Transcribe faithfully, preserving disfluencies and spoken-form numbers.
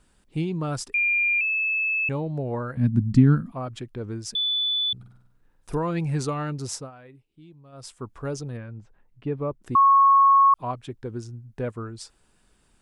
He must no more at the dear object of his aim. Throwing his arms aside, he must for present end give up the object of his endeavors.